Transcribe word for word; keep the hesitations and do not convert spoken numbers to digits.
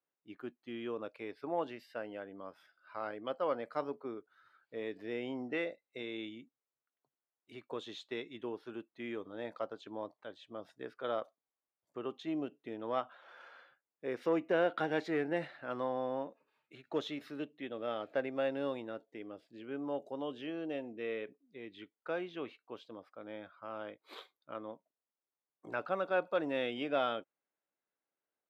行くっていうようなケースも実際にあります。はい、またはね、家族、えー、全員で、えー、引っ越しして移動するっていうようなね、形もあったりします。ですから、プロチームっていうのは、えー、そういった形でね、あのー、引っ越しするっていうのが当たり前のようになっています。自分もこのじゅうねんで、えー、じゅっかい以上引っ越してますかね。はい。あの、なかなかやっぱりね、家が